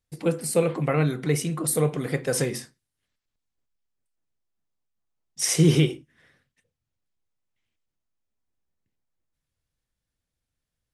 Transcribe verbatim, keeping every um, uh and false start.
dispuesto solo a comprarme el Play cinco solo por el G T A seis. Sí,